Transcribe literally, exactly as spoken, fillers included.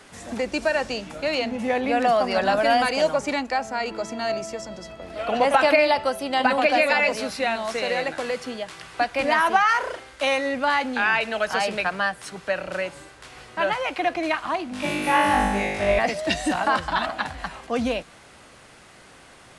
De ti para ti, qué bien. Yo lo odio, la verdad. El marido es que no. cocina en casa y cocina delicioso, entonces pues. Como es que a mí la cocina nunca. ¿Para qué llegar a ensuciar? No, cereales con leche y ya. ¿Para qué lavar el baño? Ay, no, eso Ay, sí me jamás. Súper red. A nadie creo que diga, ay, qué ganas de pegar estos pesados, ¿no? Oye.